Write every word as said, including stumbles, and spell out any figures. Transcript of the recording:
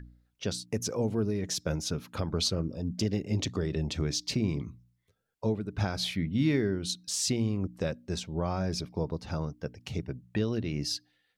just it's overly expensive, cumbersome, and didn't integrate into his team. Over the past few years, seeing that this rise of global talent, that the capabilities